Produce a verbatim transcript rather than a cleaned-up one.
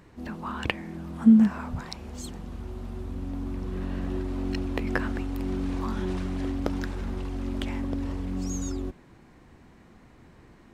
The water on the horizon, becoming one blue canvas.